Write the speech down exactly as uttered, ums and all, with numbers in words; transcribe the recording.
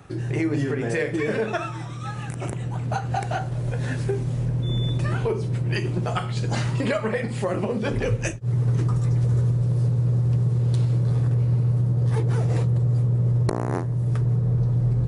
He was pretty ticked. Yeah. That was pretty obnoxious. You got right in front of him to do it.